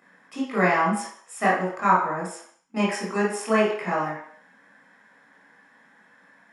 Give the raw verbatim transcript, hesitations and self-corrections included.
Tea grounds, set with copperas, makes a good slate color.